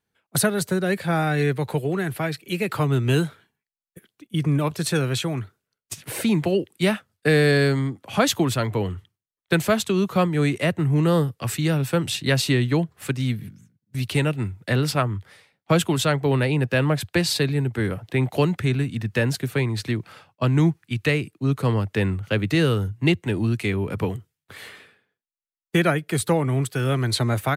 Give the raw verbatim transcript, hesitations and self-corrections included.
Og så er der et sted, der ikke har, hvor coronaen faktisk ikke er kommet med i den opdaterede version. Fin bro, ja. Øh, højskolesangbogen. Den første udkom jo i atten fireoghalvfems. Jeg siger jo, fordi vi kender den alle sammen. Højskolesangbogen er en af Danmarks bedst sælgende bøger. Det er en grundpille i det danske foreningsliv, og nu i dag udkommer den reviderede nittende udgave af bogen. Det, der ikke står nogen steder, men som er